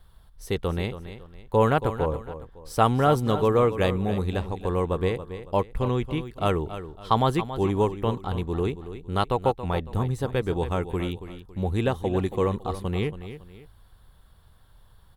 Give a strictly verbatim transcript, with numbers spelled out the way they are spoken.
চেতনে কৰ্ণাটকৰ চামৰাজনগৰৰ গ্ৰাম্য মহিলাসকলৰ বাবে অৰ্থনৈতিক আৰু সামাজিক পৰিৱৰ্তন আনিবলৈ নাটকক মাধ্যম হিচাপে ব্যৱহাৰ কৰি মহিলা সবলীকৰণ আঁচনিৰ